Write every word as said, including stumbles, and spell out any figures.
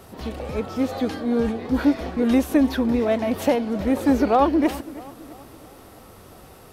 At least you, you, you listen to me when I tell you this is wrong. This